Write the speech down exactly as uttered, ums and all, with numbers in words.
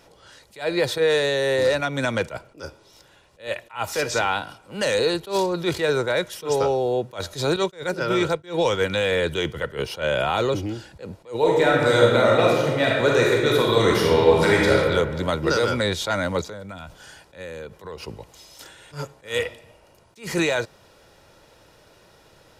Και άδειασε ένα μήνα μετά. Ναι. Ε, αυτά, ναι, το δύο χιλιάδες δεκαέξι το πας. Και σας λέω κάτι ναι, που ναι. είχα πει εγώ, δεν ε, το είπε κάποιος ε, άλλος. Mm-hmm. Εγώ και αν δεν κάνω λάθος, και μια κουβέντα είχε πει ο Θοδωρής, ο Δρίτσα, λέω, επειδή μας μπερδεύουν, ναι, ναι. σαν να είμαστε ένα ε, πρόσωπο. Ε, τι χρειάζεται.